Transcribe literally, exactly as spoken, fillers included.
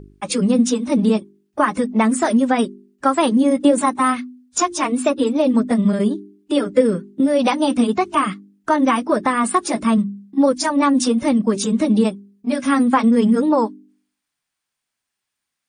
Chủ nhân Chiến Thần Điện, quả thực đáng sợ như vậy, có vẻ như Tiêu gia ta chắc chắn sẽ tiến lên một tầng mới. Tiểu tử, ngươi đã nghe thấy tất cả, con gái của ta sắp trở thành một trong năm chiến thần của Chiến Thần Điện, được hàng vạn người ngưỡng mộ.